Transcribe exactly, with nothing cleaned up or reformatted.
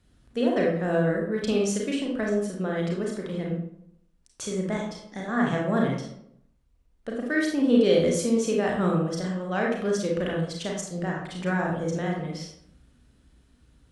The other, however, retained sufficient presence of mind to whisper to him, "'Tis a bet, and I have won it." But the first thing he did as soon as he got home was to have a large blister put on his chest and back to draw out his madness.